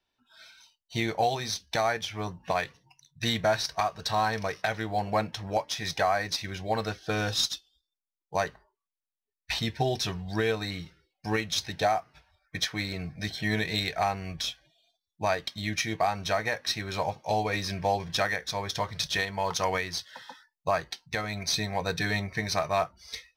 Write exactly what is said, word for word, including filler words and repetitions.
He all his guides were like the best at the time. Like everyone went to watch his guides. He was one of the first like people to really bridge the gap between the community and like YouTube and Jagex. He was always involved with Jagex, always talking to J mods, always like going, seeing what they're doing, things like that.